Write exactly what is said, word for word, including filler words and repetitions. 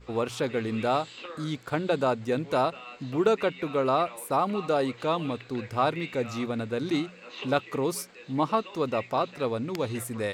ವರ್ಷಗಳಿಂದ ಈ ಖಂಡದಾದ್ಯಂತ ಬುಡಕಟ್ಟುಗಳ ಸಾಮುದಾಯಿಕ ಮತ್ತು ಧಾರ್ಮಿಕ ಜೀವನದಲ್ಲಿ ಲಕ್ರೊಸ್ಸ್ ಮಹತ್ವದ ಪಾತ್ರವನ್ನು ವಹಿಸಿದೆ.